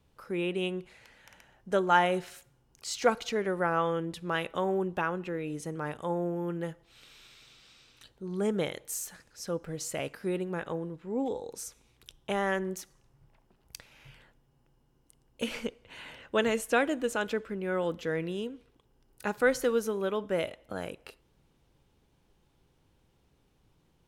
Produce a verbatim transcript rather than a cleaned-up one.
creating the life structured around my own boundaries and my own limits, so per se, creating my own rules. And when I started this entrepreneurial journey, at first it was a little bit like